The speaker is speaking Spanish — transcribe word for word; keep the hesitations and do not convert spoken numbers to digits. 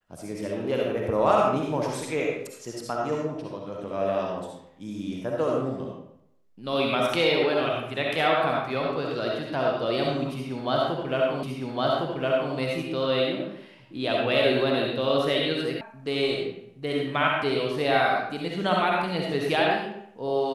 Así que si algún día lo querés probar, mismo, yo sé que se expandió mucho con todo esto que hablábamos y está en todo el mundo. No, y más que, bueno, Argentina ha quedado campeón, pues lo ha hecho todavía muchísimo más popular, muchísimo más popular con Messi y todo ello, y Agüero, y bueno, y todos ellos de, del mate, o sea, ¿tienes una marca en especial o